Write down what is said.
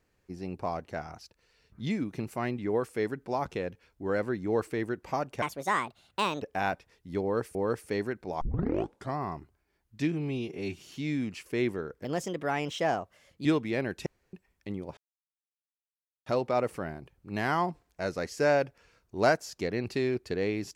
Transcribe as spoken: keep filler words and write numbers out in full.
amazing podcast. You can find your favorite blockhead wherever your favorite podcasts reside and at your for favorite block dot com. Do me a huge favor and listen to Brian's show. You'll be entertained and you'll help out a friend. Now, as I said, let's get into today's